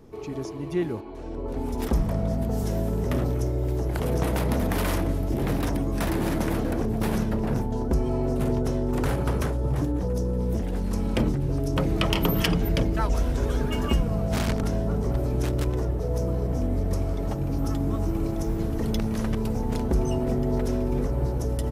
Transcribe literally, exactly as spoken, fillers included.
через неделю.